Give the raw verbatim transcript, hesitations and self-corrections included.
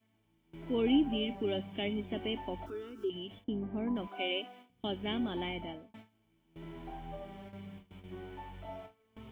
কৰি বীৰ পুৰস্কাৰ হিচাপে পখৰাৰ ডিঙিত সিংহৰ নখেৰে সজা মালা এডাল।